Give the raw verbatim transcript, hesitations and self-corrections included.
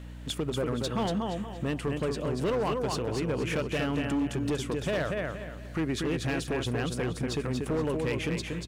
For the Veterans Home, meant to replace a Little Rock facility that was shut down due to disrepair. Previously, the task force announced they were considering four locations